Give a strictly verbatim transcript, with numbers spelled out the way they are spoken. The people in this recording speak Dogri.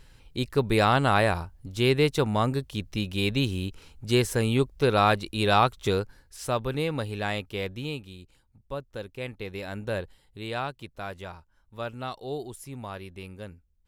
इक ब्यान आया जेह्दे च मंग कीती गेदी ही जे संयुक्त राज इराक च सभनें महिला कैदियें गी ब्हत्तर घैंटें दे अंदर रिहाऽ कीता जाऽ, बरना ओह् उस्सी मारी देङन।